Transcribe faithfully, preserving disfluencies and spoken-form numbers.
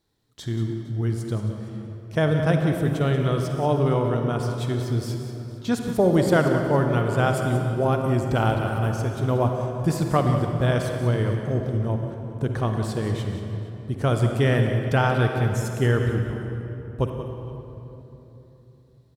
to wisdom. Kevin, thank you for joining us all the way over in Massachusetts. Just before we started recording, I was asking you, what is data? And I said, you know what, this is probably the best way of opening up the conversation. Because again, data can scare people. But